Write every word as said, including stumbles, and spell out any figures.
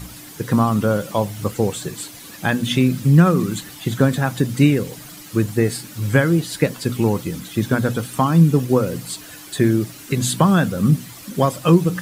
the commander of the forces. And she knows she's going to have to deal with this very skeptical audience. She's going to have to find the words to inspire them whilst overcoming